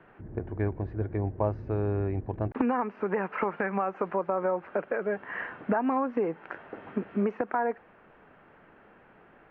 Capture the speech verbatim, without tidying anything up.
pentru că eu consider că e un pas uh, important. N-am studiat problema să pot avea o părere, dar am auzit. Mi se pare